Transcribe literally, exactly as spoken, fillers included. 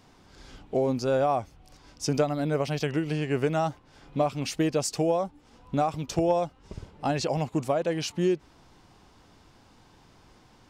Und äh, ja, sind dann am Ende wahrscheinlich der glückliche Gewinner, machen spät das Tor, nach dem Tor eigentlich auch noch gut weitergespielt.